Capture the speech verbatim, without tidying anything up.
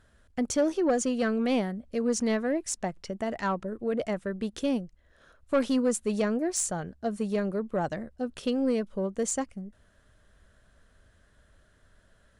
Until he was a young man, it was never expected that Albert would ever be king, for he was the younger son of the younger brother of King Leopold the Second.